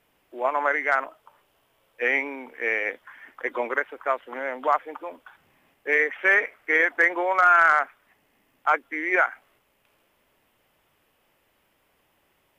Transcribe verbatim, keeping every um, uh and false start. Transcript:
cubano-americano en eh, el Congreso de Estados Unidos en Washington. Eh, sé que tengo una actividad